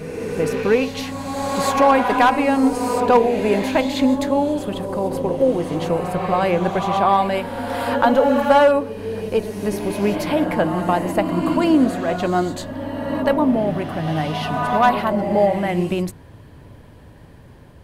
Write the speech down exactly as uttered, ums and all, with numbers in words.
This breach destroyed the gabions, stole the entrenching tools, which of course were always in short supply in the British Army, and although it, this was retaken by the second Queen's Regiment, there were more recriminations. Why hadn't more men been